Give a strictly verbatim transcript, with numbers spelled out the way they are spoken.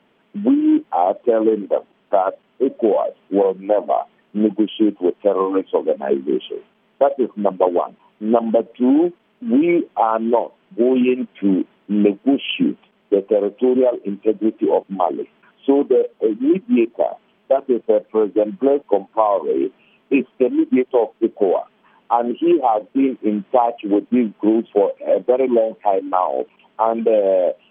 We are telling them that ECOWAS will never negotiate with terrorist organizations. That is number one. Number two, we are not going to negotiate the territorial integrity of Mali. So the mediator, that is uh, President Blaise Compaoré, is the mediator of ECOWAS. And he has been in touch with these groups for a very long time now. And uh,